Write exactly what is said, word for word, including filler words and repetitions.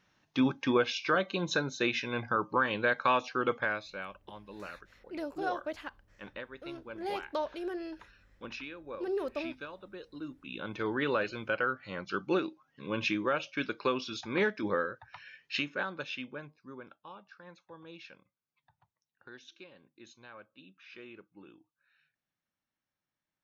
due to a striking sensation in her brain that caused her to pass out on the laboratory floor, and everything went black. When she awoke, she felt a bit loopy until realizing that her hands are blue, and when she rushed to the closest mirror to her, she found that she went through an odd transformation. Her skin is now a deep shade of blue.